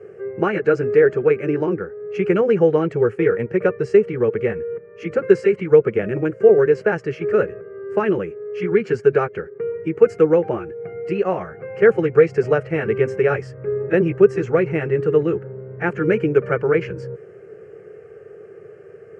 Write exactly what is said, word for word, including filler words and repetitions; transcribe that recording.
Maya doesn't dare to wait any longer. She can only hold on to her fear and pick up the safety rope again. She took the safety rope again and went forward as fast as she could. Finally, she reaches the doctor. He puts the rope on. Doctor carefully braced his left hand against the ice. Then he puts his right hand into the loop. After making the preparations,